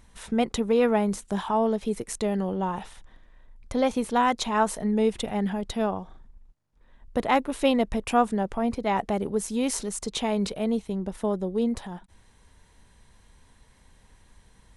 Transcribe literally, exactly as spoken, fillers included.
meant to rearrange the whole of his external life, to let his large house and move to an hotel. But Agrafena Petrovna pointed out that it was useless to change anything before the winter.